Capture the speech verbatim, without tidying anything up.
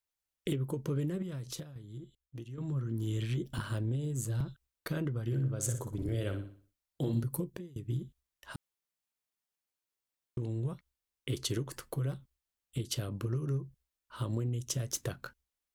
Ebikopo bina bya chai biri omu runyiriri aha meeza kandi bariyo nibaza kubinyweramu. Omu bikopo ebi ekirikutukura, ekya bururu hamwe n'ekya kitaka.